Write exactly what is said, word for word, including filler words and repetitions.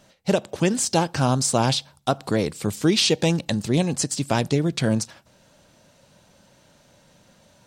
Hit up quince.com slash upgrade for free shipping and three sixty-five day returns.